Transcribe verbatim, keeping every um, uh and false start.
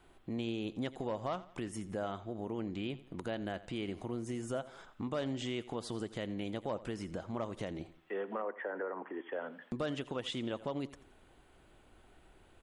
ni nyakubahwa Perezida w'u Burundi bwana Pierre Nkurunziza. Mbanje kubasuhuza cyane nyakubahwa Perezida, muraho cyane. Eh muraho cyane, baramukije cyane. Mbanje kubashimira kwa mwita